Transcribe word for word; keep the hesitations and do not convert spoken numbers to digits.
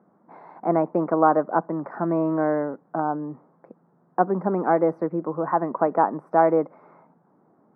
And I think a lot of up-and-coming or um, up-and-coming artists or people who haven't quite gotten started